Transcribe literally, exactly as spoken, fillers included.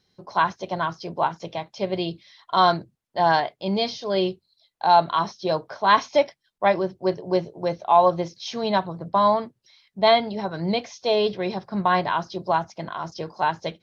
osteoclastic and osteoblastic activity. Um, uh, initially, um, osteoclastic, right, with with with with all of this chewing up of the bone. Then you have a mixed stage where you have combined osteoblastic and osteoclastic,